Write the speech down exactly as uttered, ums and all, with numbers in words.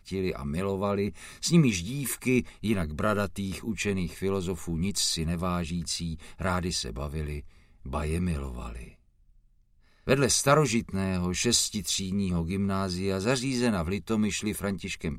chtili a milovali, s nimiž dívky, jinak bradatých učených filozofů nic si nevážící, rádi se bavili, ba je milovali. Vedle starožitného šestitřídního gymnázia zařízena v Litomyšli Františkem